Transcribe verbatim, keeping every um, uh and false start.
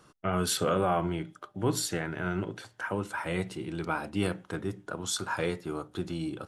آه سؤال عميق. بص، يعني أنا نقطة تحول في حياتي اللي بعديها ابتديت أبص لحياتي وابتدي